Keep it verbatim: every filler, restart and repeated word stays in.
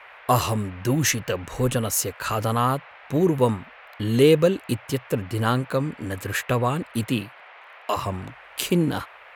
अहं दूषितभोजनस्य खादनात् पूर्वं लेबल् इत्यत्र दिनाङ्कं न दृष्टवान् इति अहं खिन्नः।